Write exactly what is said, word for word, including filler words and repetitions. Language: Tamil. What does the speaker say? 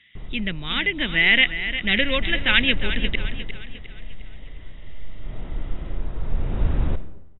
இந்த மாடுங்க வேற நடு ரோட்ல தானிய போட்டுக்கிட்டு